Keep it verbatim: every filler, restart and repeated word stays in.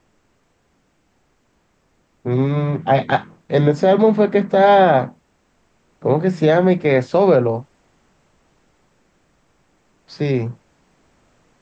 Mm, a- a- en ese álbum fue que está, ¿cómo que se llama? Y que Sóbelo. Sí.